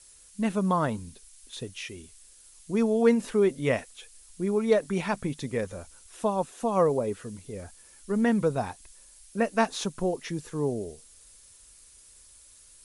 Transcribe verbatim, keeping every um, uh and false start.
"Never mind," said she. "We will win through it yet. We will yet be happy together, far, far away from here. Remember that. Let that support you through all."